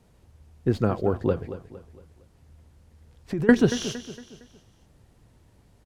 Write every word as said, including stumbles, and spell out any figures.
is not worth living. See, there's a